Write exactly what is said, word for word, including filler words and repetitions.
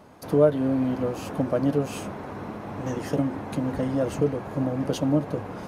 vestuario y los compañeros me dijeron que me caía al suelo como un peso muerto.